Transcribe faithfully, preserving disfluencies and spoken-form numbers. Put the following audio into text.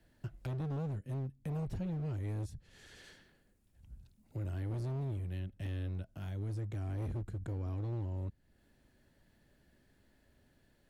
I didn't either. And, and I'll tell you why is when I was in the unit and I was a guy who could go out alone,